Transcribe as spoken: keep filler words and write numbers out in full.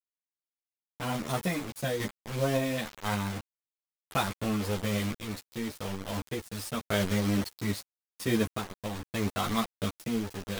Um, I think so. Where uh, platforms are being introduced, or, or pieces of software are being introduced to the platform, things like Microsoft Teams is